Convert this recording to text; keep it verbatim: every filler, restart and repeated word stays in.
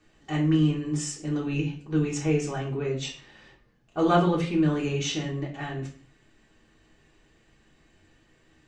and means, in Louis, Louise Hay's language, a level of humiliation and